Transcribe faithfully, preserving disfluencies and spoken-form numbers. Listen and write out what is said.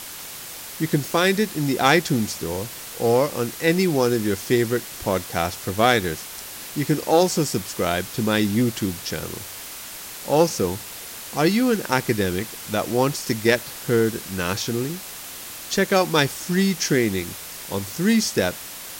You can find it in the iTunes Store or on any one of your favorite podcast providers. You can also subscribe to my YouTube channel. Also, are you an academic that wants to get heard nationally? Check out my free training on three-step